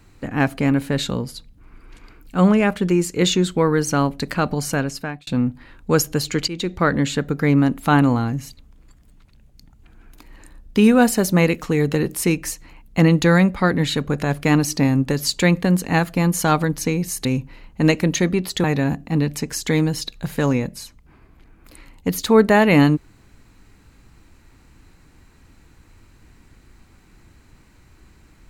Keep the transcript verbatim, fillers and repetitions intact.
Afghan officials. Only after these issues were resolved to Kabul's satisfaction was the Strategic Partnership Agreement finalized. The U S has made it clear that it seeks an enduring partnership with Afghanistan that strengthens Afghan sovereignty and that contributes to al-Qaeda and its extremist affiliates. It's toward that end